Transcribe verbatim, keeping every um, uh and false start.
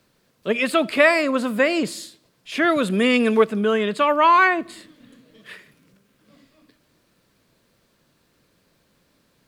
Like, it's okay, it was a vase. Sure, it was Ming and worth a million. It's all right.